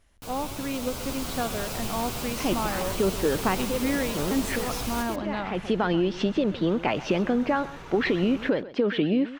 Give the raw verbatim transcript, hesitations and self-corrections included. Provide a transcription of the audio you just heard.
All three looked at each other, and all three smiled. 太甲就此发出评词，还寄望于习近平改弦更张，不是愚蠢就是迂腐。